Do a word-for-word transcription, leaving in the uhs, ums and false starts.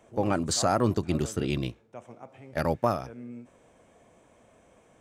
sokongan besar untuk industri ini. Eropa